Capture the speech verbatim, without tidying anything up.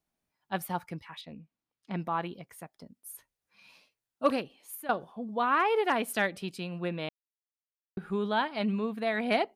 of self-compassion and body acceptance. Okay, so why did I start teaching women hula and move their hips?